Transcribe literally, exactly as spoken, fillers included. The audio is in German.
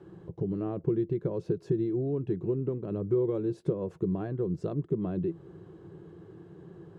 Kommunalpolitiker aus der C D U und die Gründung einer Bürgerliste auf Gemeinde- und Samtgemeinde